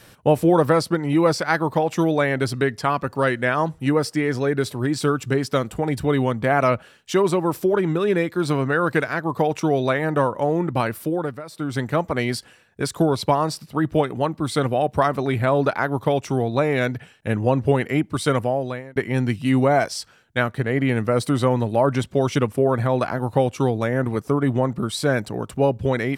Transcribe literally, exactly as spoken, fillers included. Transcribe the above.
Well, foreign investment in U S agricultural land is a big topic right now. U S D A's latest research, based on twenty twenty-one data, shows over forty million acres of American agricultural land are owned by foreign investors and companies. This corresponds to three point one percent of all privately held agricultural land and one point eight percent of all land in the U S Now, Canadian investors own the largest portion of foreign-held agricultural land with thirty-one percent, or twelve point eight